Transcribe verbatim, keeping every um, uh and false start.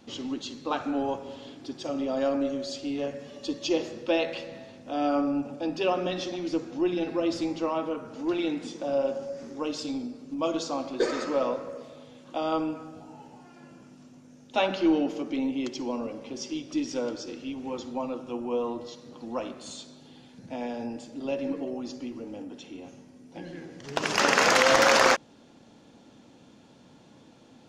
From Richie Blackmore to Tony Iommi, who's here, to Jeff Beck. Um, and did I mention he was a brilliant racing driver, brilliant uh, racing motorcyclist as well. Um, thank you all for being here to honour him, because he deserves it. He was one of the world's greats, and let him always be remembered here. Thank you.